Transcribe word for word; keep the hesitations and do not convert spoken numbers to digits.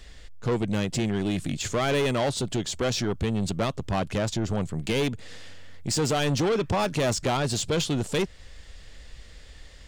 COVID nineteen relief each Friday, and also to express your opinions about the podcast. Here's one from Gabe. He says, I enjoy the podcast, guys, especially the faith.